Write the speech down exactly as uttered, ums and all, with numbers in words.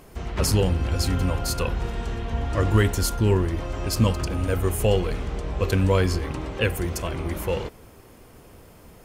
as long as you do not stop. Our greatest glory is not in never falling, but in rising every time we fall.